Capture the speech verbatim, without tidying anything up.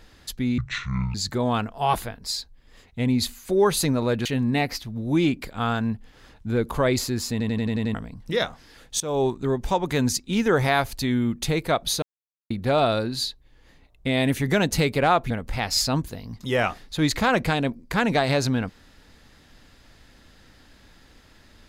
speeches go on offense. And he's forcing the legislation next week on the crisis in, in, in, in farming. Yeah. So the Republicans either have to take up something he does, and if you're going to take it up, you're going to pass something. Yeah. So he's kind of, kind of, kind of guy has him in a